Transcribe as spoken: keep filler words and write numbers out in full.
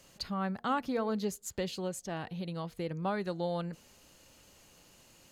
Time archaeologist specialist uh, heading off there to mow the lawn.